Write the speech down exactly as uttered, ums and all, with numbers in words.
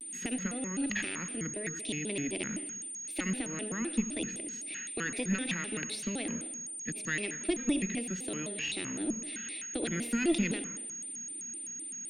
Somehow along the path the birds came and ate. Some fell on rocky places, where it did not have much soil. It sprang up quickly because the soil was shallow, but when the sun came up,